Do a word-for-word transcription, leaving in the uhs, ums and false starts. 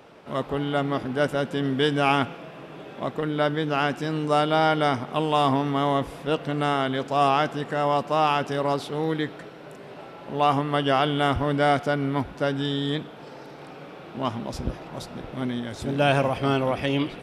وكل محدثة بدعة وكل بدعة ضلالة. اللهم وفقنا لطاعتك وطاعة رسولك، اللهم اجعلنا هداة مهتدين. اللهم اصلح واصلح ونيتنا. بسم الله الرحمن الرحيم.